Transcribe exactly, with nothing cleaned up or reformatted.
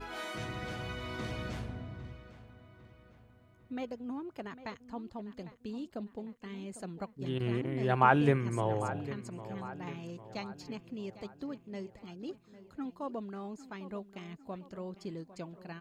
មេដឹកនាំគណៈបកធំធំទាំងពីរកំពុងតែសម្រុកយ៉ាងខ្លាំងនៅយ៉ាម៉ាលឹមមកសំខាន់ដែលចាញ់ឈ្នះគ្នាតិចតួចនៅថ្ងៃនេះក្នុងគោលបំណងស្វែងរកការគ្រប់គ្រងជាលើកចុងក្រោយ